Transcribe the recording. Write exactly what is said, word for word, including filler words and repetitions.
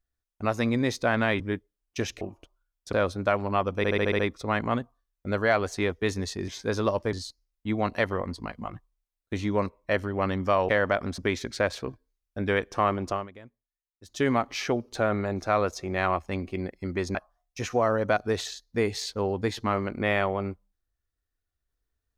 And I think in this day and age, we just kill themselves and don't want other people to make money. And the reality of business is there's a lot of business, you want everyone to make money because you want everyone involved, care about them to be successful and do it time and time again. There's too much short-term mentality now, I think, in, in business. Just worry about this, this, or this moment now. And